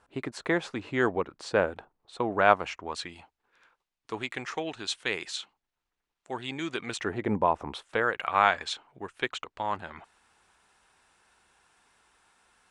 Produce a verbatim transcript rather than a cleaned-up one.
He could scarcely hear what it said, so ravished was he, though he controlled his face, for he knew that Mister Higginbotham's ferret eyes were fixed upon him.